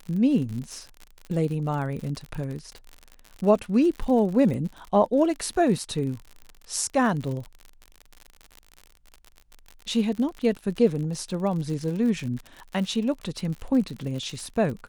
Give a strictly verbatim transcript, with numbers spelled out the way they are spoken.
means, Lady Myrie interposed, what we poor women are all exposed to, scandal. She had not yet forgiven Mister Romsey's allusion, and she looked at him pointedly as she spoke.